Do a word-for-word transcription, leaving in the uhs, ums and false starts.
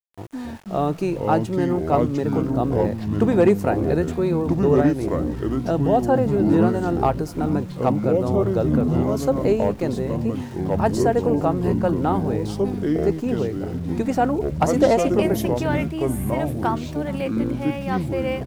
कि आज मैंने काम मेरे को कम है टू बी वेरी फ्रैंक ਇਹਦੇ ਚ ਕੋਈ ਦੋ ਰਾਏ ਨਹੀਂ ਹੈ ਬਹੁਤ ਸਾਰੇ ਜਿਹਨਾਂ ਦੇ ਨਾਲ ਆਰਟਿਸਟ ਨਾਲ ਮੈਂ ਕੰਮ ਕਰਦਾ ਹਾਂ ਔਰ ਗੱਲ ਕਰਦਾ ਹਾਂ ਸਭ ਇਹ ਕਹਿੰਦੇ ਹੈ ਕਿ ਅੱਜ ਸਾਡੇ ਕੋਲ ਕੰਮ ਹੈ ਕੱਲ ਨਾ ਹੋਏ ਤੇ ਕੀ ਹੋਏਗਾ ਕਿਉਂਕਿ ਸਾਨੂੰ ਅਸੀਂ ਤਾਂ ਐਸੀ ਪ੍ਰੋਫੈਸ਼ਨਲ ਇਨਸਿਕਿਉਰਿਟੀ ਸਿਰਫ ਕੰਮ ਤੋਂ ਰਿਲੇਟਡ ਹੈ ਜਾਂ ਫਿਰ